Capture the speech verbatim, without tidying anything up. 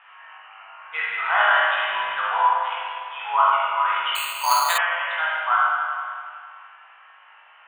If you have an issue in the workplace, you are encouraged to contact H R department.